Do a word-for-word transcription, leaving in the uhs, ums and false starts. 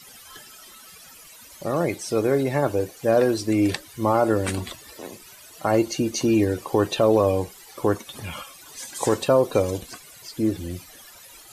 Alright, so there you have it. That is the modern I T T or Cortello, Cort, Cortelco, excuse me,